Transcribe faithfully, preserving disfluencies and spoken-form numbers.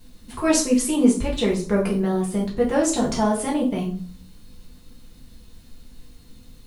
Of course we've seen his pictures, broke in Millicent, but those don't tell us anything.